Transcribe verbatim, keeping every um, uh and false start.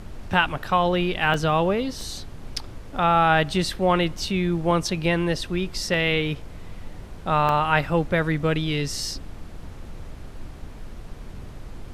Pat McCauley, as always. I uh, just wanted to once again this week say uh, I hope everybody is